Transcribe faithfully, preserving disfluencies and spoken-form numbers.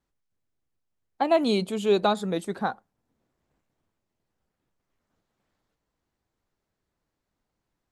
哎，那你就是当时没去看？